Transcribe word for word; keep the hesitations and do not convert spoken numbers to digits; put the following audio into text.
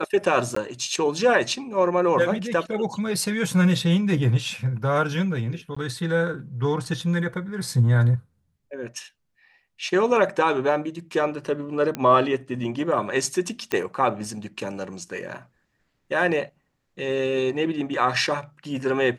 kafe tarzı iç içe olacağı için normal Ya oradan bir de kitap. kitap okumayı seviyorsun, hani şeyin de geniş, dağarcığın da geniş. Dolayısıyla doğru seçimler yapabilirsin yani. Evet. Şey olarak da abi ben bir dükkanda tabii bunlar hep maliyet dediğin gibi ama estetik de yok abi bizim dükkanlarımızda ya. Yani e, ne bileyim bir ahşap giydirme